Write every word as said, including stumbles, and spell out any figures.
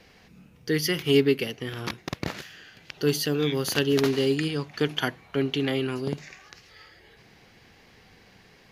तो इसे हे भी कहते हैं। हाँ, तो इससे हमें बहुत सारी मिल जाएगी। ओके, ट्वेंटी नाइन हो गई।